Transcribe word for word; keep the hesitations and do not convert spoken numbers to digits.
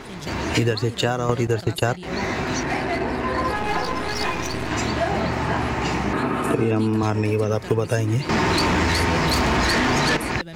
इधर से चार और इधर से चार। तो ये हम मारने के बाद आपको बताएंगे।